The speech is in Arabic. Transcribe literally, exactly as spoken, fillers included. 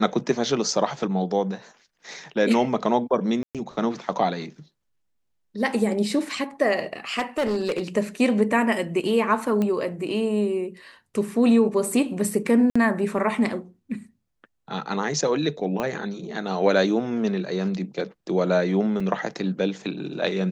انا كنت فاشل الصراحه في الموضوع ده، لان هم كانوا اكبر مني وكانوا بيضحكوا عليا. لا يعني شوف، حتى حتى ال- التفكير بتاعنا قد ايه عفوي وقد ايه طفولي وبسيط، بس كان بيفرحنا قوي. انا عايز اقول لك والله، يعني انا ولا يوم من الايام دي بجد، ولا يوم من راحه البال في الايام